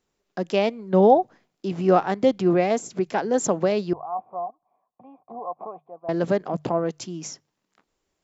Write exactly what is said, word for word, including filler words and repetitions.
Again, no. If you are under duress, regardless of where you are from, please do approach the relevant authorities.